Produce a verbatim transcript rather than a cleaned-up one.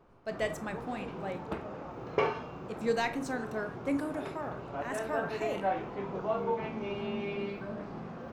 But that's my point. Like, if you're that concerned with her, then go to her. Ask her, hey.